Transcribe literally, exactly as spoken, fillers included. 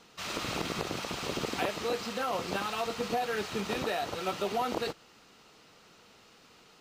I have to let you know, not all the competitors can do that. And of the ones that